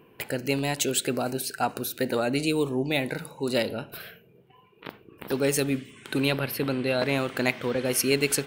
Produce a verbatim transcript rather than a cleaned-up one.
कर दिया मैच, और उसके बाद उस आप उस पर दबा दीजिए, वो रूम में एंटर हो जाएगा। तो गाइस अभी दुनिया भर से बंदे आ रहे हैं और कनेक्ट हो रहे हैं गाइस, ये देख सकते